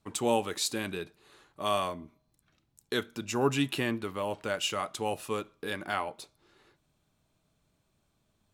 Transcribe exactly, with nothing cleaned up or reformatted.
twelve extended. Um, if the Georgie can develop that shot twelve foot and out,